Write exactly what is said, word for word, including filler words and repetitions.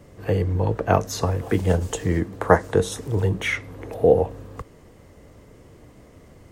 A mob outside began to practice lynch law.